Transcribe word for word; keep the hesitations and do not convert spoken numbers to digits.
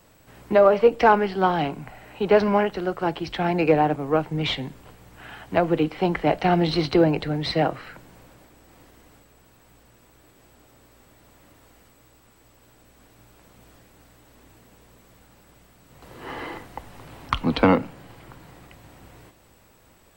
No, I think Tom is lying. He doesn't want it to look like he's trying to get out of a rough mission. Nobody'd think that. Tom is just doing it to himself. Lieutenant.